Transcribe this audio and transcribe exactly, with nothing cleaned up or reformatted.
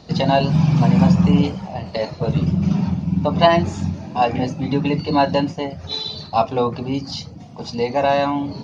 Channel money मस्ती and take for you. तो friends, आज मैं इस वीडियो क्लिप के माध्यम से आप लोगों के बीच कुछ लेकर आया हूँ